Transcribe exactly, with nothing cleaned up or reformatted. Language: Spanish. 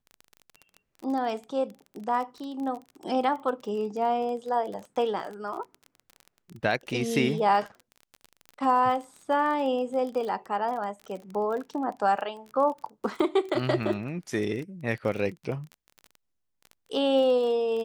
No, es que Daki no era porque ella es la de las telas, ¿no? Daki, Y sí. ya Casa es el de la cara de basquetbol que mató a Rengoku. Ujú, sí, es correcto.